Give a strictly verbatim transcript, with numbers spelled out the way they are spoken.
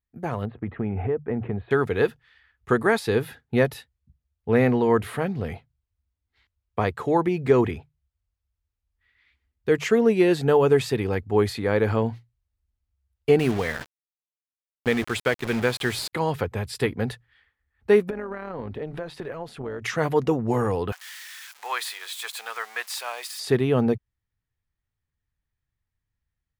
balance between hip and conservative, progressive, yet landlord-friendly. By Corby Godey. There truly is no other city like Boise, Idaho. Anywhere. Many prospective investors scoff at that statement. They've been around, invested elsewhere, traveled the world. Boise is just another mid-sized city on the